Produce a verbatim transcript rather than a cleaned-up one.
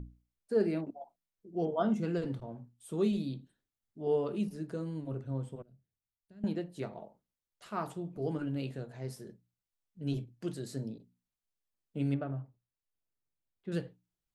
这点我我完全认同，所以我一直跟我的朋友说了，当你的脚踏出国门的那一刻开始，你不只是你，你明白吗？就是